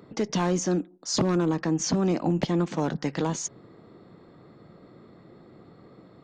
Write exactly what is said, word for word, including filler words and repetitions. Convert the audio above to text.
Tyson suona la canzone un pianoforte classico